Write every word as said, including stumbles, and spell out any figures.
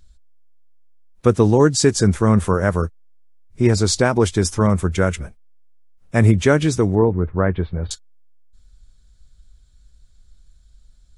But the Lord sits enthroned forever. He has established his throne for judgment. And he judges the world with righteousness.